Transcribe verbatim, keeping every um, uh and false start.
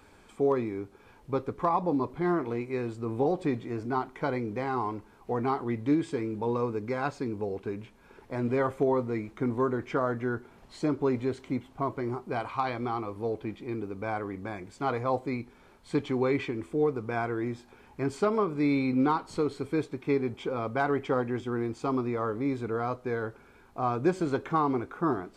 for you. But the problem apparently is the voltage is not cutting down or not reducing below the gassing voltage, and therefore the converter charger simply just keeps pumping that high amount of voltage into the battery bank. It's not a healthy situation for the batteries, and some of the not so sophisticated uh, battery chargers are in some of the R Vs that are out there. Uh, this is a common occurrence.